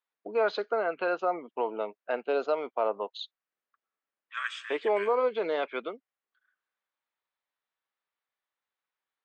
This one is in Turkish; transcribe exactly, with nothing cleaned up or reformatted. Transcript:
Bu gerçekten enteresan bir problem. Enteresan bir paradoks. Ya şey Peki gibi ondan önce ne yapıyordun?